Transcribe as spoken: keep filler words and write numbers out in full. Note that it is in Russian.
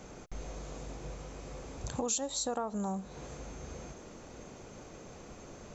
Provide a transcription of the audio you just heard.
уже все равно